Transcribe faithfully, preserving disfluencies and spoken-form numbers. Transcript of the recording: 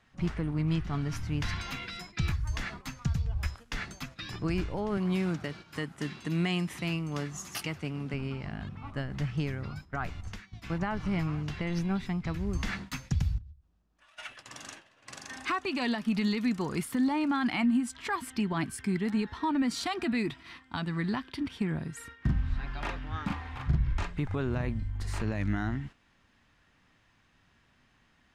People we meet on the street. We all knew that the, the, the main thing was getting the, uh, the, the hero right. Without him, there's no Shankabut. Happy-go-lucky delivery boy Suleiman and his trusty white scooter, the eponymous Shankabut, are the reluctant heroes. People liked Suleiman.